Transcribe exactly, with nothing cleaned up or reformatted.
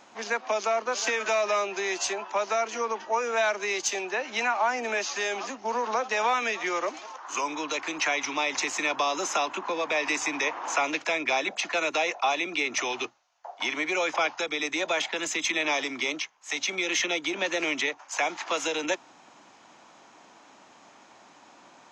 Bize pazarda sevdalandığı için, pazarcı olup oy verdiği için de yine aynı mesleğimizi gururla devam ediyorum. Zonguldak'ın Çaycuma ilçesine bağlı Saltukova beldesinde sandıktan galip çıkan aday Alim Genç oldu. yirmi bir oy farkla belediye başkanı seçilen Alim Genç, seçim yarışına girmeden önce semt pazarında